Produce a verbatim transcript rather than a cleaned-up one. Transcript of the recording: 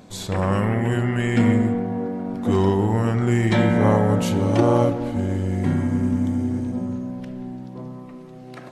Time with me, go and leave, I want you happy.